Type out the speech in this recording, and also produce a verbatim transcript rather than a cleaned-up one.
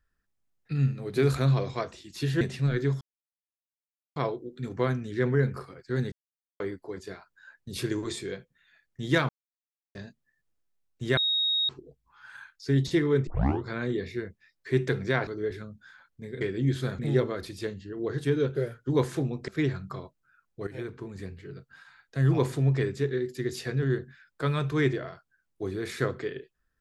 嗯，我觉得很好的话题。其实也听到一句话，我我不知道你认不认可，就是你到一个国家，你去留学，所以这个问题，我看来也是可以等价留学生那个给的预算，那个要不嗯，要去兼职？我是觉得，对，如果父母给非常高，我是觉得嗯，不用兼职的。但如果好，父母给的这呃这个钱就是刚刚多一点儿，我觉得是要给